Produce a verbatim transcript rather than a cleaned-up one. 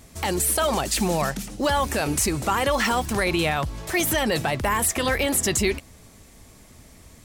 and so much more. Welcome to Vital Health Radio, presented by Vascular Institute.